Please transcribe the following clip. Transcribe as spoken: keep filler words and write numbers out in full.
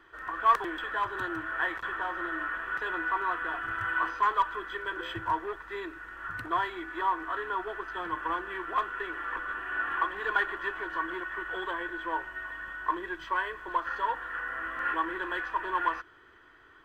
For example, in two thousand eight, two thousand seven, something like that, I signed up to a gym membership. I walked in, naive, young, I didn't know what was going on, but I knew one thing. I'm here to make a difference. I'm here to prove all the haters wrong. I'm here to train for myself, and I'm here to make something on myself.